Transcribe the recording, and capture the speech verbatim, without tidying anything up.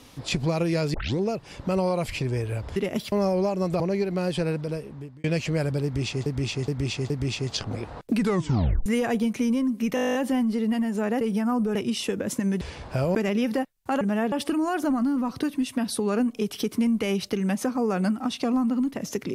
çipları yazırlar. Mən onlara fikir verirəm. Onlarla da ona görə mənə şeylər belə böyünə kimi elə belə bir şey, bir şey, bir şey, bir şey çıxmır. Qida Agentliyinin qida zəncirinə nəzarət regional bölə iş şöbəsinin müdiri Əliyev də araşdırmalar zamanı vaxt ötmüş məhsulların etiketinin dəyişdirilməsi hallarının aşkarlandığını təsdiqləyib.